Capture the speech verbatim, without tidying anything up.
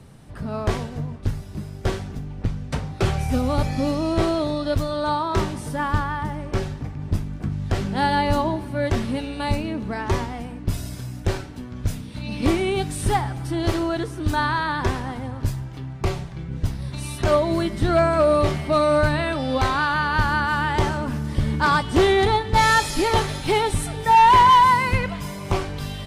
cold. So I pulled up alongside and I offered him a ride. He accepted with a smile, so we drove for a while. I didn't ask him his